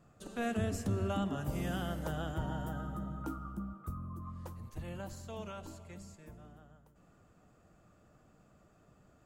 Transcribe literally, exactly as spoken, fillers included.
Esperes la mañana entre las horas que se van.